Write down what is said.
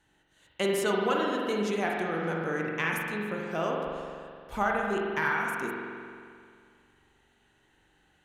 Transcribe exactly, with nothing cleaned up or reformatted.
And so one of the things you have to remember in asking for help, part of the ask is